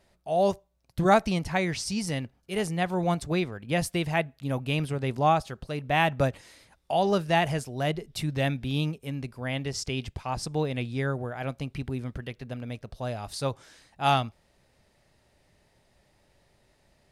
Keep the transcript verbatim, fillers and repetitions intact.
all throughout the entire season, it has never once wavered. Yes, they've had, you know, games where they've lost or played bad, but all of that has led to them being in the grandest stage possible in a year where I don't think people even predicted them to make the playoffs. So, um,